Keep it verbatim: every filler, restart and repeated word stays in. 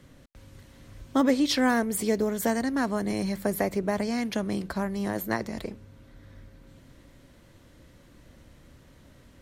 ما به هیچ رمز یا دور زدن موانع حفاظتی برای انجام این کار نیاز نداریم.